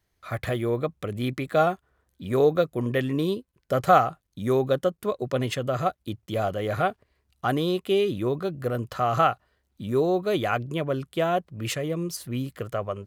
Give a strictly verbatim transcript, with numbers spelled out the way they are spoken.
हठयोगप्रदीपिका, योगकुण्डलिनी तथा योगतत्त्व उपनिषदः इत्यादयः अनेके योगग्रन्थाः योगयाज्ञवल्क्यात् विषयं स्वीकृतवन्त